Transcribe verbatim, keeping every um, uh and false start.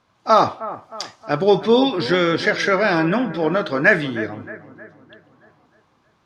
Ah! À propos, je chercherais un nom pour notre navire.